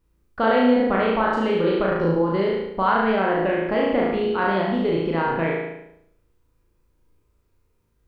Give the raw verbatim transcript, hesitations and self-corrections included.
கலைஞர் படைப்பாற்றலை வெளிப்படுத்தும் போது பார்வையாளர்கள் கைத்தட்டி அதை அங்கீகரிக்கிறார்கள்.